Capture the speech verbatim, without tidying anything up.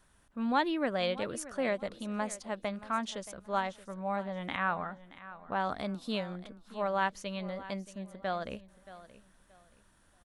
From what he related, it was clear that he must have been conscious of life for more than an hour, while inhumed, before lapsing into insensibility.